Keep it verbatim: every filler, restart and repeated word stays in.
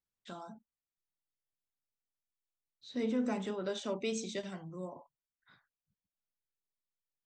的，所以就感觉我的手臂其实很弱。